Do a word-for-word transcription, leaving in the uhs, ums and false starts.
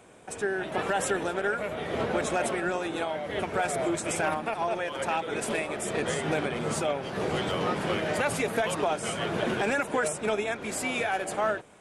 Compressor limiter, which lets me really, you know, compress and boost the sound all the way at the top of this thing. It's it's limiting. So, so that's the effects bus. And then, of course, you know, the M P C at its heart